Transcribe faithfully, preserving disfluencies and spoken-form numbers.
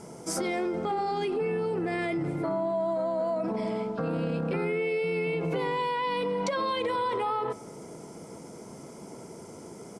Simple human form, he even died on a